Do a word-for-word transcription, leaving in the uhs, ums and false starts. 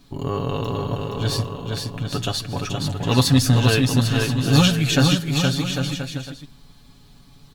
Uh, že si, že si túto časť počul. Lebo si myslím, lebo si myslím, že zo všetkých časí,